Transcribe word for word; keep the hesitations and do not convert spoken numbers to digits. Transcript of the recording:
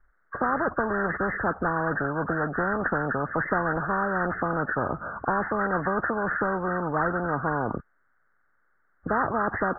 Sabret believes this technology will be a game changer for selling high-end furniture, offering a virtual showroom right in your home. That wraps up